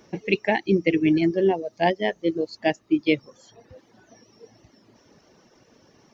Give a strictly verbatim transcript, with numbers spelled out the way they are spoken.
África interviniendo en la batalla de los Castillejos.